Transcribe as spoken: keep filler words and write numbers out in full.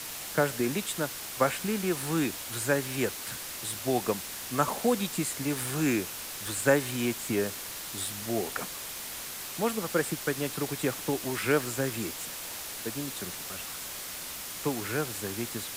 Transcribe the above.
каждый лично, вошли ли вы в завет с Богом? Находитесь ли вы в завете с Богом? Можно попросить поднять руку тех, кто уже в завете? Поднимите руки, пожалуйста. Кто уже в завете с Богом?